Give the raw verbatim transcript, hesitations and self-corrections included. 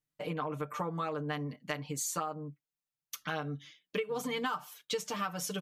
in Oliver Cromwell and then then his son. Um, but it wasn't enough just to have a sort of